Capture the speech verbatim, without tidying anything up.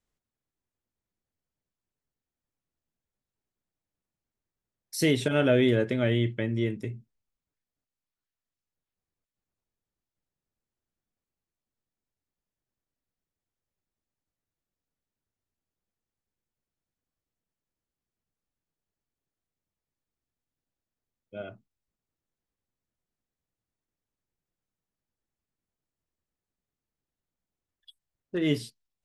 Sí, yo no la vi, la tengo ahí pendiente. Claro. Sí,